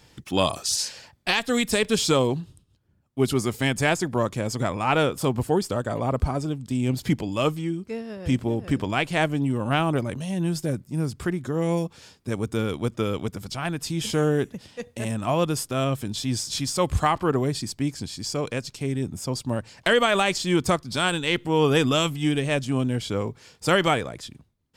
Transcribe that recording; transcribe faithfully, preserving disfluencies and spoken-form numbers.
Plus. After we taped the show, which was a fantastic broadcast, we got a lot of, so before we start, got a lot of positive D Ms. People love you. Good. People, good. people like having you around. They're like, man, who's that, you know, this pretty girl that with the, with the, with the vagina t-shirt and all of this stuff. And she's, she's so proper the way she speaks, and she's so educated and so smart. Everybody likes you. I talked to John and April. They love you. They had you on their show. So everybody likes you.